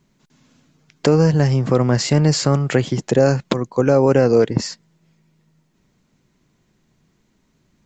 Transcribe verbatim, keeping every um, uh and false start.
Todas las informaciones son registradas por colaboradores.